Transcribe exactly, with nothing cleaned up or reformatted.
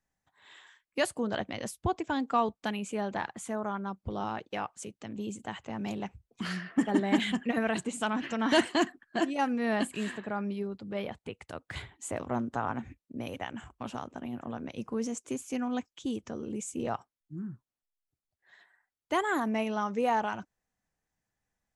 Jos kuuntelet meitä Spotifyn kautta, niin sieltä seuraa nappulaa ja sitten viisi tähteä meille tälleen nöyrästi sanottuna. Ja myös Instagram, YouTube ja TikTok seurantaan meidän osalta, niin olemme ikuisesti sinulle kiitollisia. Mm. Tänään meillä on vieraana